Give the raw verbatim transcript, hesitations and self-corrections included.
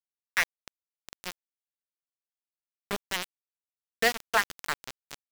เรื่องกลาง